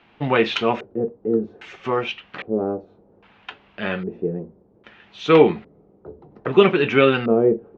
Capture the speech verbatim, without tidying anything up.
way stuff. It is first class um, machining. So I'm going to put the drill in now.